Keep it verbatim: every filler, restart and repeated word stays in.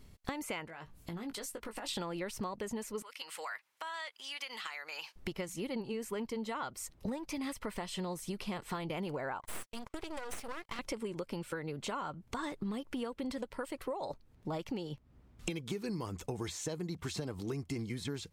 I'm Sandra, and I'm just the professional your small business was looking for. But you didn't hire me because you didn't use LinkedIn Jobs. LinkedIn has professionals you can't find anywhere else, including those who aren't actively looking for a new job, but might be open to the perfect role, like me. In a given month, over seventy percent of LinkedIn users